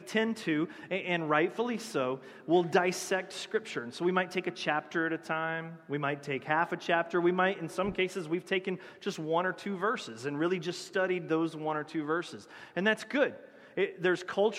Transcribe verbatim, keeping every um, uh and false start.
tend to, and rightfully so, will dissect Scripture. And so we might take a chapter at a time. We might take half a chapter. We might, in some cases, we've taken just one or two verses and really just studied those one or two verses. And that's good. It, there's culture